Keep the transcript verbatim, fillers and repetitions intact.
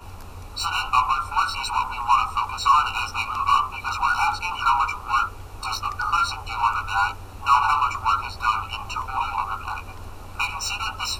So then, of course, this is what we want to focus on as they move up, because we're asking how much work does the person do on the bag, not how much work is done in total on the bag. They can see that this